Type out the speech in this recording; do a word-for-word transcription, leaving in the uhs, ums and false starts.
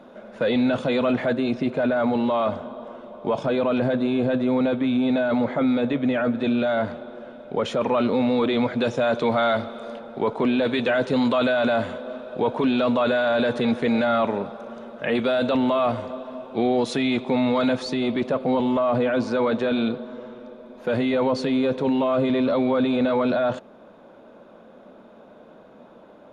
فإن خير الحديث كلام الله، وخير الهدي هدي نبينا محمد بن عبد الله، وشر الأمور محدثاتها، وكل بدعة ضلالة، وكل ضلالة في النار. عباد الله، أوصيكم ونفسي بتقوى الله عز وجل، فهي وصية الله للأولين والآخرين.